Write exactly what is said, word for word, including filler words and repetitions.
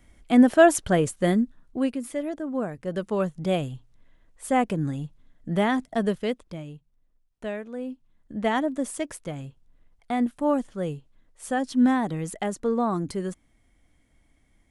In the first place, then, we consider the work of the fourth day. Secondly, that of the fifth day. Thirdly, that of the sixth day. And fourthly, such matters as belong to the